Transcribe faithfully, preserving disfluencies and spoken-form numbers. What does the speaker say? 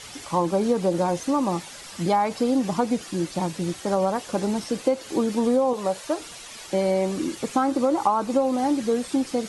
kavgayı yadırgarsın ama bir erkeğin daha güçlüyken fiziksel olarak kadına şiddet uyguluyor olması e, sanki böyle adil olmayan bir dövüşün içerisinde